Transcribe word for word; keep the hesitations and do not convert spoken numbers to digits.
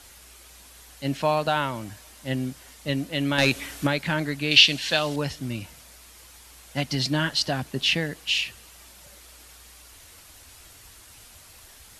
and fall down, and, and, and my, my congregation fell with me. That does not stop the church.